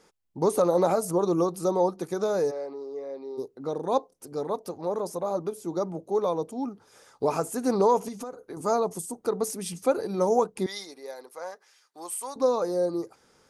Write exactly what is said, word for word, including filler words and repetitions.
بص، انا انا حاسس برضو اللي هو زي ما قلت كده، يعني يعني جربت جربت مره صراحه البيبسي وجنبه كولا على طول، وحسيت ان هو في فرق فعلا في السكر، بس مش الفرق اللي هو الكبير يعني، فاهم. والصودا يعني